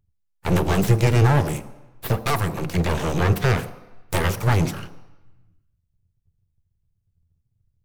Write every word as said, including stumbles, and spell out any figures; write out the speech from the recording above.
And the ones who get in early, so everyone can go home on time. There's Granger.